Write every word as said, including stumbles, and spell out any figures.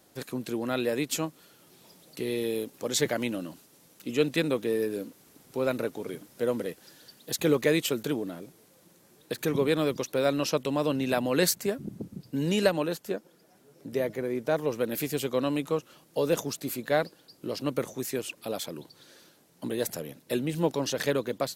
Es que un tribunal le ha dicho que por ese camino no. Y yo entiendo que puedan recurrir. Pero, hombre, es que lo que ha dicho el tribunal es que el gobierno de Cospedal no se ha tomado ni la molestia, ni la molestia de acreditar los beneficios económicos o de justificar los no perjuicios a la salud. Hombre, ya está bien. El mismo consejero que, pas